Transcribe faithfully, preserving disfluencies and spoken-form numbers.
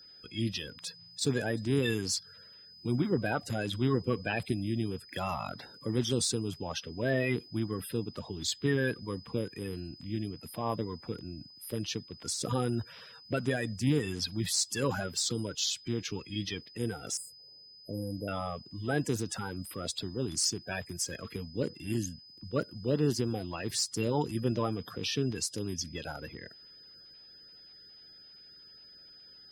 Egypt. So the idea is, when we were baptized, we were put back in union with God. Original sin was washed away. We were filled with the Holy Spirit. We're put in union with the Father. We're put in friendship with the Son. But the idea is we still have so much spiritual Egypt in us. And uh, Lent is a time for us to really sit back and say, okay, what is what what is in my life still, even though I'm a Christian, that still needs to get out of here?